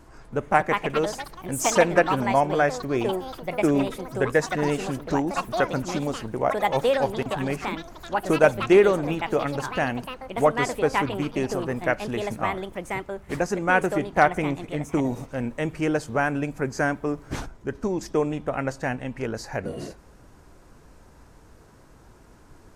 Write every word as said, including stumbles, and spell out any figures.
the packet headers and send that in a normalized way to the destination tools, which are consumers of, of, of the information, so that they don't need to understand what the specific details of the encapsulation are. It doesn't matter if you're tapping into an M P L S W A N link, for example, the tools don't need to understand M P L S headers.